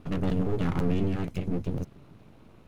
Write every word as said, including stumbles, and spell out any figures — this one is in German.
Rebellion der Armenier gegen die